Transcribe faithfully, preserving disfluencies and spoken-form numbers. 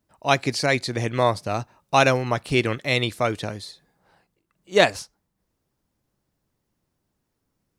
I could say to the headmaster, I don't want my kid on any photos. Yes.